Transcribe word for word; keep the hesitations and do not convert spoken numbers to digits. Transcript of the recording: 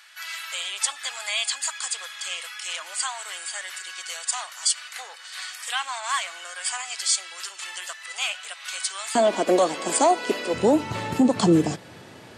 네, 일정 때문에 참석하지 못해 이렇게 영상으로 인사를 드리게 되어서 아쉽고 드라마와 영로를 사랑해주신 모든 분들 덕분에 이렇게 좋은 상을 받은 것 같아서 기쁘고 행복합니다.